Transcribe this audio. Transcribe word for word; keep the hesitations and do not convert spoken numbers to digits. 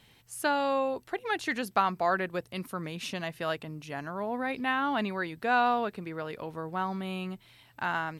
So pretty much you're just bombarded with information, I feel like, in general right now. Anywhere you go, it can be really overwhelming. Um,